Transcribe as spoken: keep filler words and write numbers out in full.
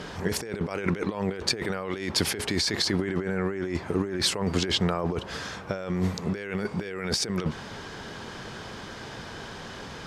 If they had batted a bit longer, taken our lead to fifty, sixty, we'd have been in a really, a really strong position now. But um, they're in a, they're in a similar.